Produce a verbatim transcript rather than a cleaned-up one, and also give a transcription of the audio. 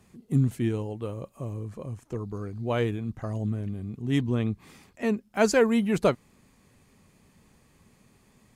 infield uh, of, of Thurber and White and Perelman and Liebling. And as I read your stuff,